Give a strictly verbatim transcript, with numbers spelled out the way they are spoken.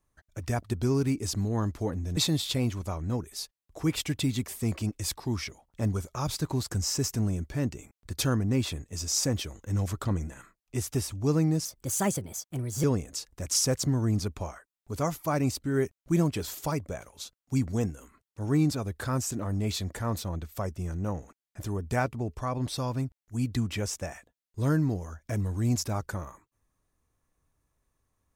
Adaptability is more important than conditions change without notice. Quick strategic thinking is crucial, and with obstacles consistently impending, determination is essential in overcoming them. It's this willingness, decisiveness, and resilience that sets Marines apart. With our fighting spirit, we don't just fight battles, we win them. Marines are the constant our nation counts on to fight the unknown, and through adaptable problem solving, we do just that. Learn more at marines dot com.